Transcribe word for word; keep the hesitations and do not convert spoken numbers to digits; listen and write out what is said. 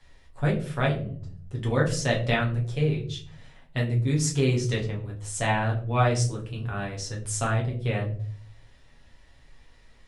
Quite frightened, the dwarf set down the cage, and the goose gazed at him with sad, wise-looking eyes and sighed again.